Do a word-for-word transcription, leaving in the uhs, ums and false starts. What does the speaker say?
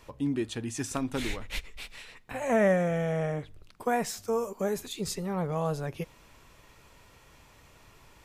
invece di sessantadue. Eh, questo, questo ci insegna una cosa, che